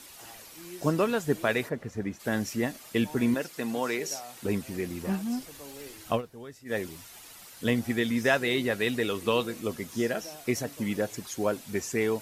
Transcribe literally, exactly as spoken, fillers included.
Cuando hablas de pareja que se distancia, el primer temor es la infidelidad. Uh-huh. Ahora te voy a decir algo. La infidelidad de ella, de él, de los dos, de lo que quieras, es actividad sexual, deseo,